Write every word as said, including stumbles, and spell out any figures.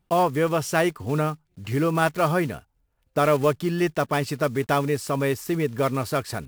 अव्यावसायिक हुन ढिलो मात्र होइन, तर वकिलले तपाईँसित बिताउने समय सीमित गर्न सक्छन्।